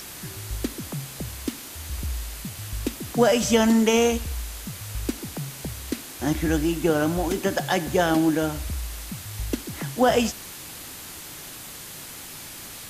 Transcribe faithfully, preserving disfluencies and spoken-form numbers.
What is yonder? Aku lagi jalan, mak kita tak ajar muda. What is